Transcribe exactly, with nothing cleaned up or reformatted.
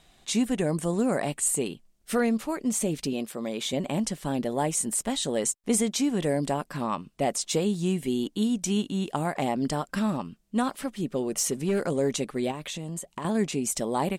Juvederm Volure X C. For important safety information and to find a licensed specialist, visit Juvederm dot com. That's J U V E D E R M dot com. Not for people with severe allergic reactions, allergies to light